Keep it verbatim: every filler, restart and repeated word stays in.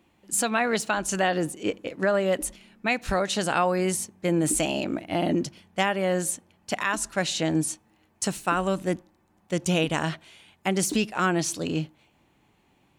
So my response to that is it, it really it's my approach has always been the same, and that is to ask questions, to follow the the data, and to speak honestly.